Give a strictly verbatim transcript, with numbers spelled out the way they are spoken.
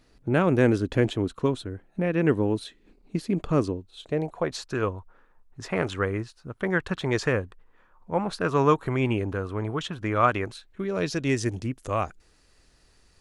But now and then his attention was closer, and at intervals he seemed puzzled, standing quite still, his hands raised, a finger touching his head, almost as a low comedian does when he wishes the audience to realize that he is in deep thought.